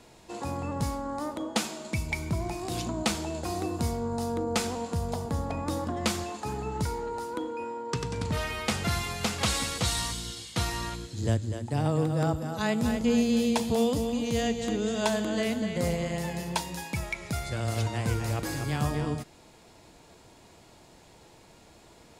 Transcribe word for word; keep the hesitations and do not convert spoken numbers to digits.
Lần đầu gặp anh đi phố kia chưa lên đèn, giờ này gặp nhau